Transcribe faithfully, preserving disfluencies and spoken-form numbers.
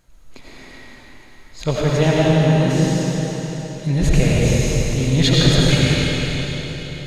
So for example, in this, in this case, the initial consumption